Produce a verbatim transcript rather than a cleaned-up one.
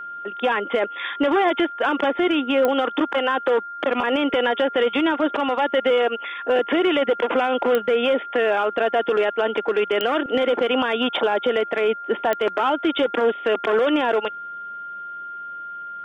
Alianțe. Nevoia acest, amplasării unor trupe NATO permanente în această regiune a fost promovată de uh, țările de pe flancul de est al Tratatului Atlanticului de Nord. Ne referim aici la cele trei state baltice plus Polonia, România